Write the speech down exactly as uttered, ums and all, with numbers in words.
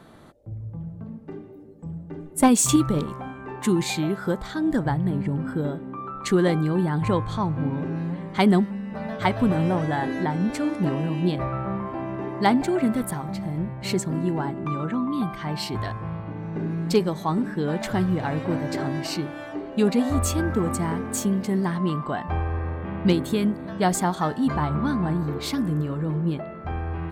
在西北，主食和汤的完美融合，除了牛羊肉泡馍，还能还不能漏了兰州牛肉面。兰州人的早晨是从一碗牛肉面开始的。这个黄河穿越而过的城市，有着一千多家清真拉面馆，每天要消耗一百万碗以上的牛肉面。